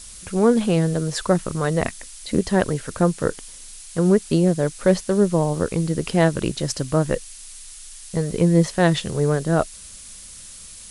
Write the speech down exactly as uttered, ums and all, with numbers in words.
With one hand on the scruff of my neck, too tightly for comfort, and with the other pressed the revolver into the cavity just above it. And in this fashion we went up.